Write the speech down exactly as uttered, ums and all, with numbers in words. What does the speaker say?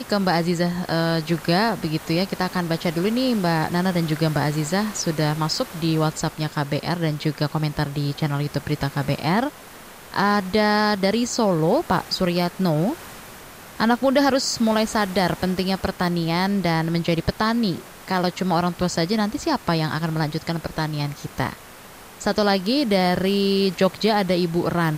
ke Mbak Azizah uh, juga begitu ya. Kita akan baca dulu nih Mbak Nana dan juga Mbak Azizah sudah masuk di WhatsApp-nya K B R dan juga komentar di channel YouTube Berita K B R. Ada dari Solo Pak Suryatno. Anak muda harus mulai sadar pentingnya pertanian dan menjadi petani. Kalau cuma orang tua saja, nanti siapa yang akan melanjutkan pertanian kita? Satu lagi dari Jogja ada Ibu Ran.